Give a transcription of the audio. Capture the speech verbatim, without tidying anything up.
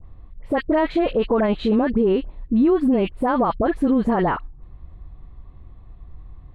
सतराशे एकोणऐंशी मध्ये यूजनेटचा वापर सुरू झाला.